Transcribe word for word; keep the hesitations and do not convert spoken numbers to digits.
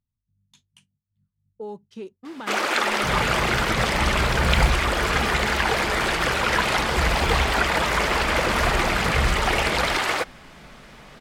oke mgbanaka